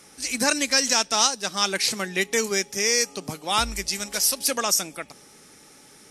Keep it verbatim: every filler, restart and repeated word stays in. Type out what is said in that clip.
इधर निकल जाता जहां लक्ष्मण लेटे हुए थे तो भगवान के जीवन का सबसे बड़ा संकट